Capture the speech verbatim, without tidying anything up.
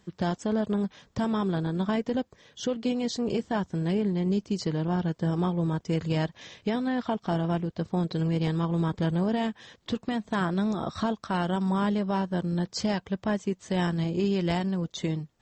Mutaatsalarning tamamlananını gaýdylyp, şol geňeşiň esasyna gelinen netijeler barada maglumat berilýär. Ýagny Halkara Valuta Fondunyň berýän maglumatlaryna görä, Türkmenistanyň halkara maliýe bazaryna çäkli pozisiýany eýelen üçin